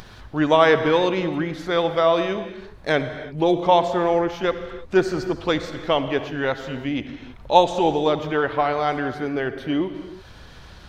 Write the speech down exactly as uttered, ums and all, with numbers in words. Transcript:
Reliability, resale value, and low cost of ownership, this is the place to come get your S U V. Also, the legendary Highlander is in there too.